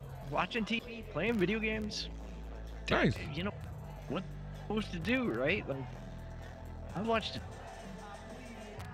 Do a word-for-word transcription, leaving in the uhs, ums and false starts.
watching T V, playing video games. Nice. You know what I'm supposed to do, right? Like I watched